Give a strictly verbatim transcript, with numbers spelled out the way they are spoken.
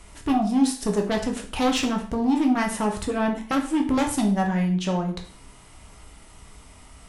been used to the gratification of believing myself to earn every blessing that I enjoyed.